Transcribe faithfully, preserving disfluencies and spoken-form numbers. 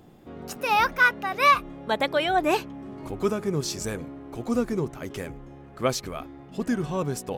来てよかったね。また来ようね。ここだけの自然、ここだけの体験。詳しくはホテルハーベスト